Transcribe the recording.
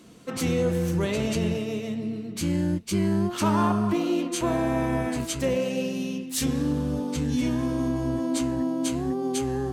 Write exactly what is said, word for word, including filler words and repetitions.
Dear friend, do, do, happy birthday to you.